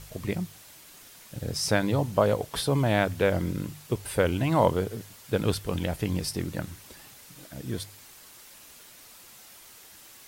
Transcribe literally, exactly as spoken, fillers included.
problem. Sen jobbar jag också med uppföljning av den ursprungliga fingerstudien. Just